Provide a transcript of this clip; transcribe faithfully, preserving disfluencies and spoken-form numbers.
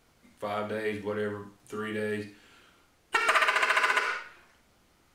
five days, whatever, three days.